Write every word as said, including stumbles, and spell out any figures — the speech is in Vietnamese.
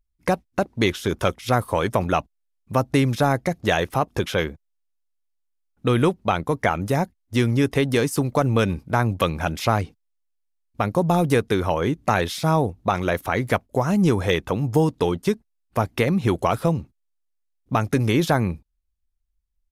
cách tách biệt sự thật ra khỏi vòng lặp và tìm ra các giải pháp thực sự. Đôi lúc bạn có cảm giác dường như thế giới xung quanh mình đang vận hành sai. Bạn có bao giờ tự hỏi tại sao bạn lại phải gặp quá nhiều hệ thống vô tổ chức và kém hiệu quả không? Bạn từng nghĩ rằng